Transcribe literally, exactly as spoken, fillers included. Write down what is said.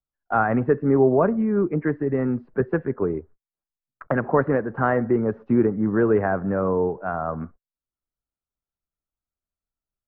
Uh, and he said to me, well, what are you interested in specifically? And of course, you know, at the time, being a student, you really have no, um,